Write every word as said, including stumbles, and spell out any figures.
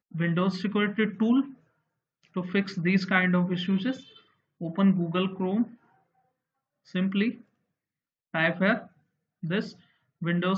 Windows security tool to fix these kind of issues is open Google Chrome. Simply type here this Windows